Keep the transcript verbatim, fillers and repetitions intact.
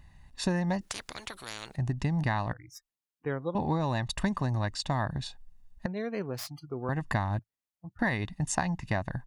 So they met deep underground in the dim galleries, their little oil lamps twinkling like stars, and there they listened to the word of God, and prayed and sang together.